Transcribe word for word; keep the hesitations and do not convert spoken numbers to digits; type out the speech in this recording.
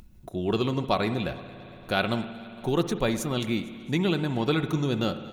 കൂടുതലൊന്നും പറയുന്നില്ല, കാരണം കുറച്ച് പൈസ നൽകി നിങ്ങൾ എന്നെ മുതലെടുക്കുന്നുവെന്ന്